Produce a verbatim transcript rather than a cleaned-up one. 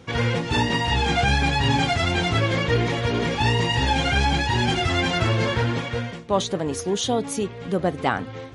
Poštovani slušaoci, dobar dan.